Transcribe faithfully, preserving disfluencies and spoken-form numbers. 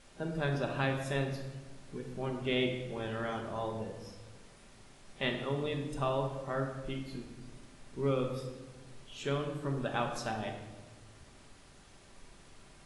Sometimes a hive sends with one gate went around all this, and only the tall carved peaks of roofs shone from the outside.